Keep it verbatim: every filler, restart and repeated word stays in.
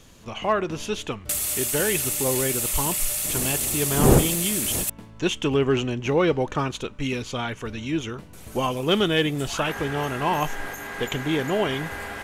The heart of the system. It varies the flow rate of the pump to match the amount being used. This delivers an enjoyable constant P S I for the user, while eliminating the cycling on and off that can be annoying